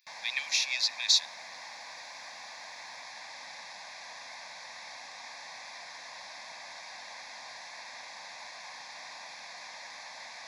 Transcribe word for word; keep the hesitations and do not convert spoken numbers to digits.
I know she is innocent.